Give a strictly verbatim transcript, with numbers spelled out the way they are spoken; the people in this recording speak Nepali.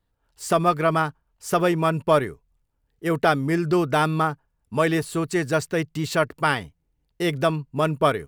समग्रमा सबै मन पऱ्यो, एउटा मिल्दो दाममा मैले सोचे जस्तै टिसर्ट पाएँ, एकदम मन पऱ्यो।